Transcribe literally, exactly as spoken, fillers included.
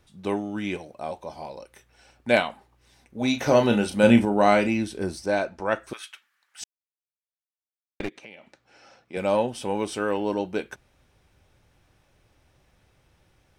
the real alcoholic. Now, we come in as many varieties as that breakfast at camp. You know, some of us are a little bit